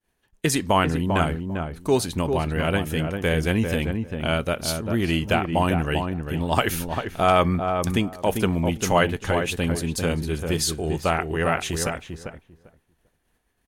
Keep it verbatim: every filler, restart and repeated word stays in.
Is it binary? Is it binary? No. no. Of course it's not course binary. It's not I don't binary. think I don't there's think anything, there's anything uh, that's, uh, that's really that really binary, that binary in life. In life. Um, um, I think uh, often I think when we often try to coach things in terms of this or that, we're actually sat